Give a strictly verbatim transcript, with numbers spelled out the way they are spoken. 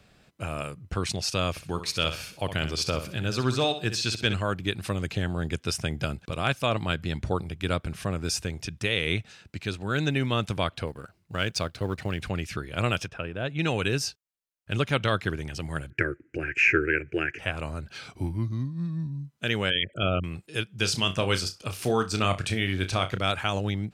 uh, personal stuff, work stuff, all kinds of stuff. And as a result, it's just been hard to get in front of the camera and get this thing done. But I thought it might be important to get up in front of this thing today because we're in the new month of October, right? It's October twenty twenty-three. I don't have to tell you that. You know what it is. And look how dark everything is. I'm wearing a dark black shirt. I got a black hat on. Ooh. Anyway, um, it, this month always affords an opportunity to talk about Halloween